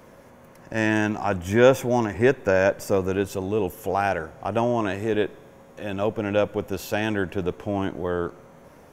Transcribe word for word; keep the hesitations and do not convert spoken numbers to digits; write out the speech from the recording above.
And I just want to hit that so that it's a little flatter. I don't want to hit it and open it up with the sander to the point where